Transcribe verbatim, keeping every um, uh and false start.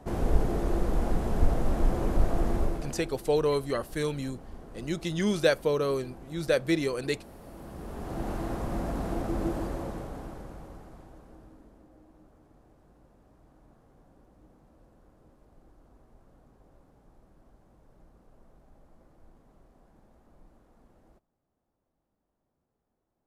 You can take a photo of you or film you, and you can use that photo and use that video, and they can